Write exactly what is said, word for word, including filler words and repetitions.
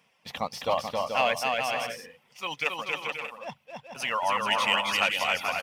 Just can't start. start, start. Oh, I see. Oh, I see. I see. It's a little different. It's like your arm reaching out, just high five.